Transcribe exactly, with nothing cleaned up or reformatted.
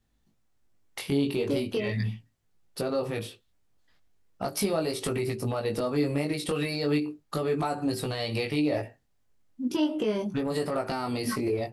ठीक है ठीक ठीक है। है। चलो फिर, अच्छी वाली स्टोरी थी तुम्हारी, तो अभी मेरी स्टोरी अभी कभी बाद में सुनाएंगे, ठीक है। ठीक है। अभी मुझे थोड़ा काम है इसलिए।